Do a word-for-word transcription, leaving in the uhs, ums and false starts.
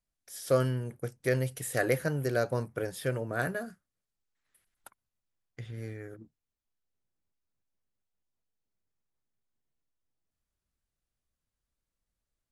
son cuestiones que se alejan de la comprensión humana. Eh,